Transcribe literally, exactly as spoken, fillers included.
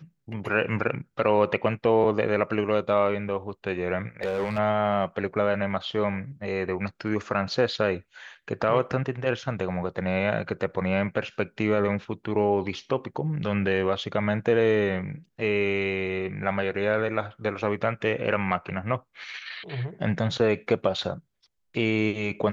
Re- re- Pero te cuento de, de la película que estaba viendo justo ayer. ¿Eh? Es una película de animación eh, de un estudio francés ahí, que estaba Mm, bastante interesante, como que tenía, que te ponía en perspectiva de un futuro distópico, donde básicamente eh, la mayoría de, las, de los habitantes eran máquinas, ¿no? ujú, Entonces, ¿qué pasa?